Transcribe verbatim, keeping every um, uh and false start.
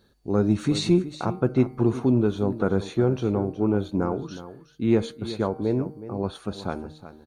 L'edifici ha patit profundes alteracions en algunes naus i especialment a les façanes.